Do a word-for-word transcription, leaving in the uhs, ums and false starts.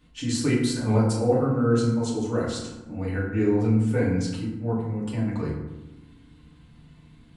She sleeps and lets all her nerves and muscles rest. Only her gills and fins keep working mechanically.